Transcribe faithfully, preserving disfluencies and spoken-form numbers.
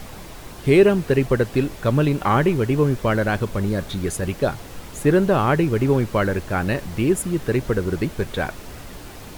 ஹேராம் திரைப்படத்தில் கமலின் ஆடை வடிவமைப்பாளராக பணியாற்றிய சரிகா, சிறந்த ஆடை வடிவமைப்பாளருக்கான தேசிய திரைப்பட விருதைப் பெற்றார்.